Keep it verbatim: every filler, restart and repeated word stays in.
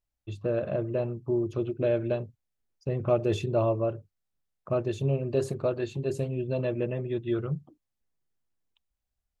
İşte evlen, bu çocukla evlen. Senin kardeşin daha var. Kardeşinin önündesin. Kardeşin de senin yüzünden evlenemiyor diyorum.